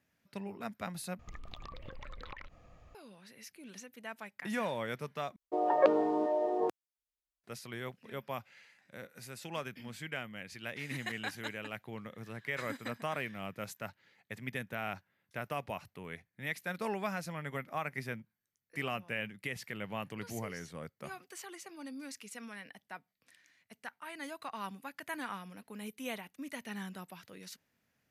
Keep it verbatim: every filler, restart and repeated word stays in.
ollut lämpäämässä. Joo, siis kyllä se pitää paikkaansa. Joo, ja tota... Tässä oli jopa... Sä sulatit mun sydämeen sillä inhimillisyydellä, kun sä kerroit tätä tarinaa tästä, että miten tää, tää tapahtui. Niin eikö tää nyt ollut vähän sellainen kuin arkisen tilanteen keskelle vaan tuli no puhelinsoitto? Siis, joo, mutta se oli semmoinen myöskin semmoinen, että, että aina joka aamu, vaikka tänä aamuna, kun ei tiedä, että mitä tänään tapahtuu, jos